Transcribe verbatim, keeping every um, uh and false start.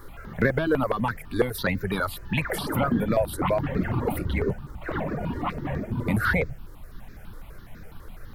Rebellerna var maktlösa inför deras blixtrande laservapen och fick ge upp. En skepp